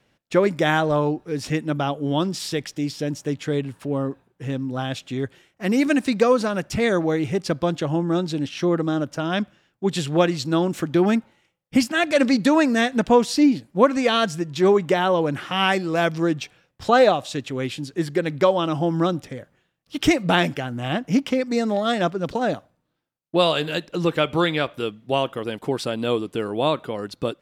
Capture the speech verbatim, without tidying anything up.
Joey Gallo is hitting about one sixty since they traded for him last year. And even if he goes on a tear where he hits a bunch of home runs in a short amount of time, which is what he's known for doing, he's not going to be doing that in the postseason. What are the odds that Joey Gallo in high leverage playoff situations is going to go on a home run tear? You can't bank on that. He can't be in the lineup in the playoff. Well, and I, look, I bring up the wild card thing. Of course, I know that there are wild cards, but